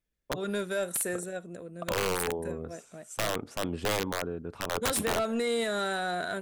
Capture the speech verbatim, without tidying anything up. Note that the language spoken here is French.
Au neuf heures, seize heures, au neuf heures, dix-sept heures, Oh, ouais, ouais. ça, ça me gêne, moi, le, le travail Moi, comme je vais ça. ramener un, un